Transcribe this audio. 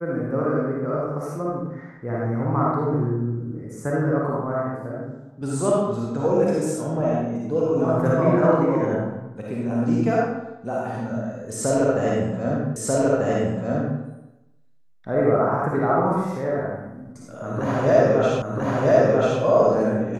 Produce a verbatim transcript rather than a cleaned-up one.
ان الدوري الامريكي اصلا يعني هم عندهم ال- السله رقم واحد، فاهم. بالظبط، كنت هقول لك لسه هم يعني الدول كلها مهتمين مهتمه قوي بيها، اه. لكن امريكا لا، احنا السله بتاعتنا فاهم، السله بتاعتنا فاهم. ايوه، حتى بيلعبوها في الشارع يعني. ده عندهم حياه يا حاجات بقى باشا، ده عندهم حياه حاجات يا باشا، بقى اه يعني.